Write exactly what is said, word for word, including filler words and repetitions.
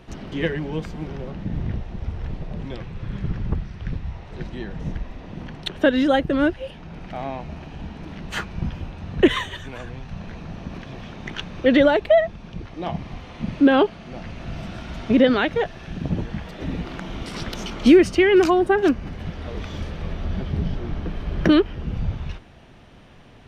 Gary Wilson, you know. No. Just Gary. So did you like the movie? Um. You know what I mean? Did you like it? No. No? No. You didn't like it? You was tearing the whole time. Hmm?